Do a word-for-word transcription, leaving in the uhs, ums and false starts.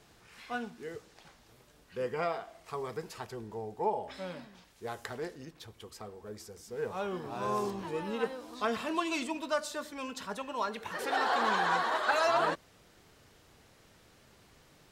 아니. 내가 타고 가던 자전거고 네. 약간의 이 접촉사고가 있었어요. 아유, 아유 웬일이야. 아니 할머니가 이 정도 다치셨으면 자전거는 완전 박살이 났겠네요.